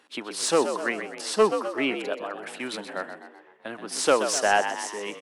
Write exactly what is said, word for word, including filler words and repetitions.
He was so grieved, so grieved at my refusing her, and it was so sad to see.